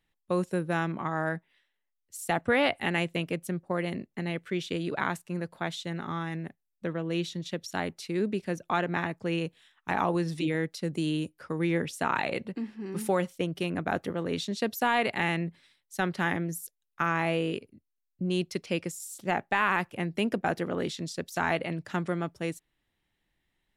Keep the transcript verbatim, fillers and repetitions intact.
both of them are separate. And I think it's important, and I appreciate you asking the question on the relationship side too, because automatically I always veer to the career side mm-hmm. before thinking about the relationship side. And sometimes I need to take a step back and think about the relationship side and come from a place